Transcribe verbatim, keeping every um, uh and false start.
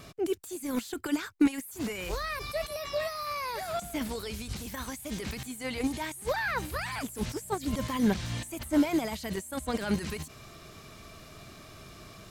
Des petits œufs en chocolat, mais aussi des... Waouh, toutes les couleurs! Savourez vite les vingt recettes de petits œufs Léonidas. Waouh, vingt! Ils sont tous sans huile de palme. Cette semaine, à l'achat de cinq cents grammes de petits...